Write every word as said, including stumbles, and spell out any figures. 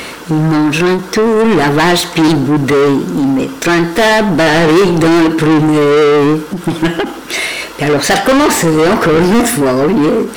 Il mange un tout, la vache puis le boudet, il met un tabac dans le prunet. Puis alors ça recommence encore une autre fois, oui.